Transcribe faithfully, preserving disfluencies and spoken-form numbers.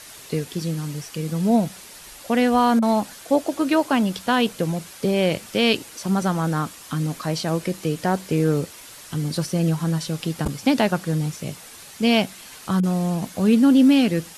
という記事なんですけれども、これはあの広告業界に行きたいって思ってでさまざまなあの会社を受けていたっていうあの女性にお話を聞いたんですね。大学よねん生で、あのお祈りメールっ